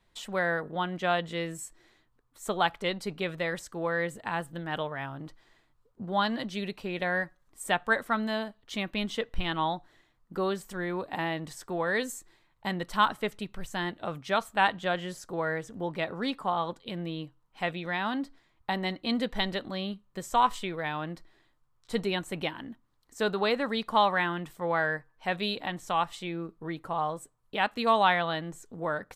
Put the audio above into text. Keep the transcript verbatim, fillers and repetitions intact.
where one judge is selected to give their scores as the medal round. One adjudicator, separate from the championship panel, goes through and scores, and the top fifty percent of just that judge's scores will get recalled in the heavy round, and then independently the soft shoe round to dance again. So the way the recall round for heavy and soft shoe recalls at the All-Irelands works